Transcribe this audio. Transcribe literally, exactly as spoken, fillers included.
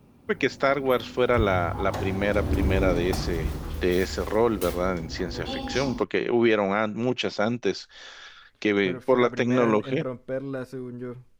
que Star Wars fuera la, la primera, primera de ese, de ese rol, ¿verdad? En ciencia ficción, porque hubieron an- muchas antes que ve- Pero por fue la la primera en, en tecnología. romperla, según yo.